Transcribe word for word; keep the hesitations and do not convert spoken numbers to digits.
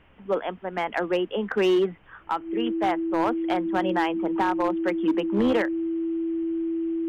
will implement a rate increase of three pesos and twenty-nine centavos per cubic meter.